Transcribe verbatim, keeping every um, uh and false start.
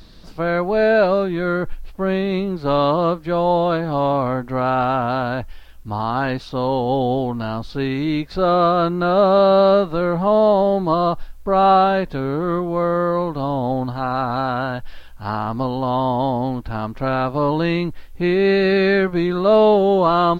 Farewell, your springs of joy are dry. My soul now seeks another home, a brighter world on high. I'm a long time traveling here below. I'm